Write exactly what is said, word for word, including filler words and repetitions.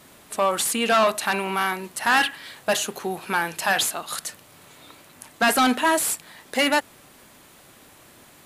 فارسی را تنومندتر و شکوهمندتر ساخت. و از آن پس پیوست